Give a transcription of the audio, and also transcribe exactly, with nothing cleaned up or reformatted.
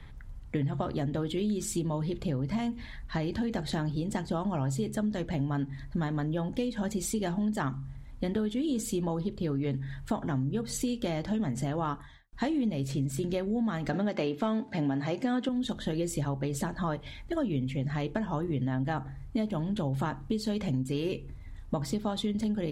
聯合國人道主義事務協調廳喺推特上譴責咗俄羅斯針對平民同埋民用基礎設施嘅空襲。人道主義事務協調員霍林沃斯嘅推文寫話，喺遠離前線嘅烏曼咁樣嘅地方，平民喺家中熟睡嘅時候被殺害，呢個完全係不可原諒㗎，呢一種做法必須停止。莫斯科宣稱佢哋